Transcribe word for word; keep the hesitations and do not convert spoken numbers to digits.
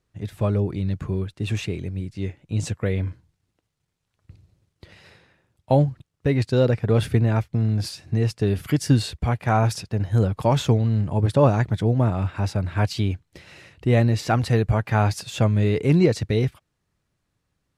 et follow inde på det sociale medie Instagram. Og begge steder, der kan du også finde aftenens næste fritidspodcast. Den hedder Gråzonen og består af Ahmed Omar og Hassan Haji. Det er en samtale-podcast, som endelig er tilbage